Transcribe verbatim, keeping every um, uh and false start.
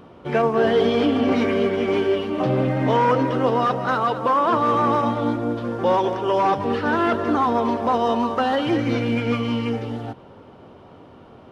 Có vậy ôn thuộc ảo bóng bong thuộc thác nòm bom bay